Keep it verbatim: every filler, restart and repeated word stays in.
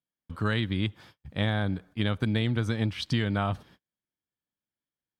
gravy. And, you know, if the name doesn't interest you enough,